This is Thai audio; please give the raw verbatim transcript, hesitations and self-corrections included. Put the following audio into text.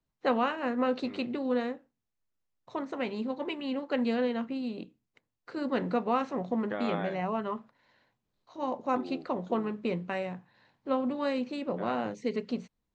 แต่ว่ามาคิดคิดดูอืมนะคนสมัยนี้เขาก็ไม่มีลูกกันเยอะเลยนะพี่คือเหมือนกับว่าสังคมมันใช่เปลี่ยนไปแล้วอะเนาะข้อความคิดถูกของคนถูกมันเปลี่ยนไปอะเราด้วยที่แบบใช่ว่าเศรษฐกิจ